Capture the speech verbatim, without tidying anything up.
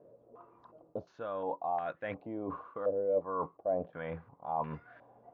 So, uh, thank you for whoever pranked me. Um,